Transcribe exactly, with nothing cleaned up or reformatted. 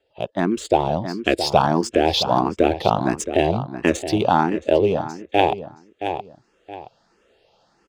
at M Styles at styles dash lounge dot com. That's M S T I L E S at